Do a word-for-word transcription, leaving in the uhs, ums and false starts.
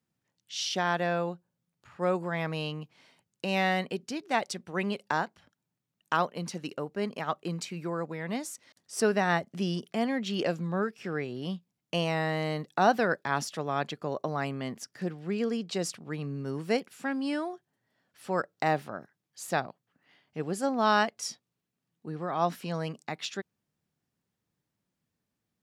shadow programming. And it did that to bring it up out into the open, out into your awareness, so that the energy of Mercury and other astrological alignments could really just remove it from you forever. So it was a lot. We were all feeling extra